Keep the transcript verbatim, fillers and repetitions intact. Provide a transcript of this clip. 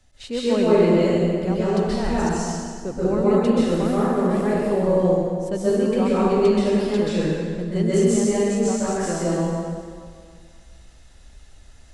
She avoided it and galloped past, but bore into a far more frightful hole, suddenly dropping into a canter, and then standing stock still.